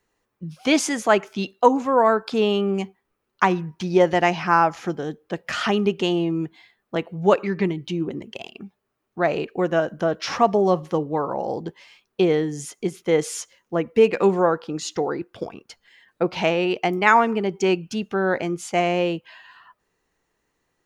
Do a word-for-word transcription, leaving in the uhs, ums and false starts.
this is like the overarching idea that I have for the the kind of game, like what you're going to do in the game, right? Or the the trouble of the world is is this like big overarching story point. Okay? And now I'm going to dig deeper and say,